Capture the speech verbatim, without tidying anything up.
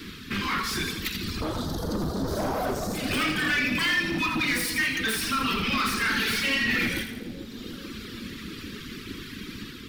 Wondering when would we escape the smell of moss after standing?